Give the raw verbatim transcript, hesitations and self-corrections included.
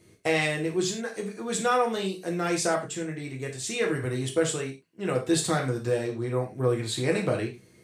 And it was it was not only a nice opportunity to get to see everybody, especially, you know, at this time of the day, we don't really get to see anybody.